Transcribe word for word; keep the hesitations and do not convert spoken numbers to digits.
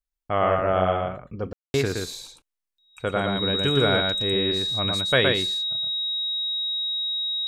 are uh, the basis that I'm going to do that is on a space.